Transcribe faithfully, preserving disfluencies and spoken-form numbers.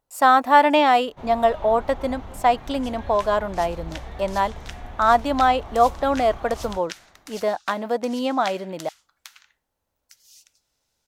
സാധാരണയായി ഞങ്ങൾ ഓട്ടത്തിനും സൈക്ലിങ്ങിനും പോകാറുണ്ടായിരുന്നു, എന്നാൽ ആദ്യമായി ലോക്ക്ഡൗൺ ഏർപ്പെടുത്തുമ്പോൾ ഇത് അനുവദനീയമായിരുന്നില്ല.